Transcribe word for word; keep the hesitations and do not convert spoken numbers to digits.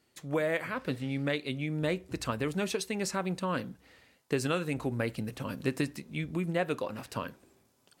where it happens, and you make and you make the time. There is no such thing as having time. There's another thing called making the time. That you, we've never got enough time.